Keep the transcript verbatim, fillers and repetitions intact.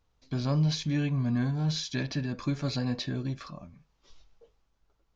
Besonders schwierigen Manövers stellte der Prüfer seine Theoriefragen.